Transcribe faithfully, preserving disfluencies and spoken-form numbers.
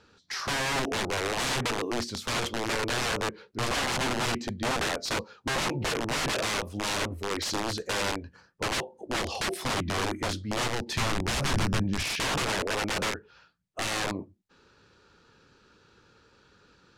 true or reliable, at least as far as we know now. There, there's not one way to do that. So we won't get rid of log voices, and what we'll hopefully do is be able to, rather than just shouting at one another, um,